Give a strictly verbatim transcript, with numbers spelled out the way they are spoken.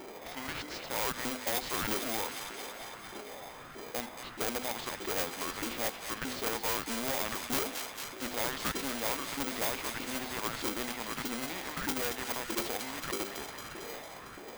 nichts tragen außer in der Uhr. Und darum habe ich es abgehalten. Ich habe für mich selber nur eine Uhr, die trage ich sechzehn Jahre, das ist mir gleich, und ich liebe sie, weil ich selber nicht unter diese Mini und die Leute, man hat wieder so